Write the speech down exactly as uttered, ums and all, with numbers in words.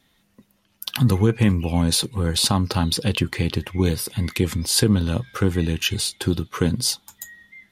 The whipping boys were sometimes educated with and given similar privileges to the prince.